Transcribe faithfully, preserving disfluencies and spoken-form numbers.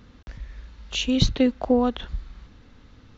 чистый код